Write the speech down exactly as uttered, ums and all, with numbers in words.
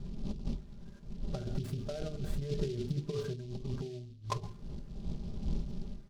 Participaron siete equipos en un grupo único.